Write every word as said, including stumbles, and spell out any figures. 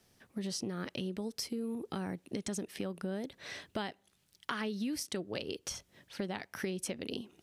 we're just not able to, or it doesn't feel good. But I used to wait for that creativity.